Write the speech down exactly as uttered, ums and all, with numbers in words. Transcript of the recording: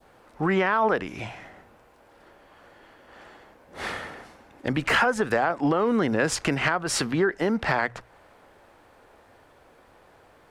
reality. And because of that, loneliness can have a severe impact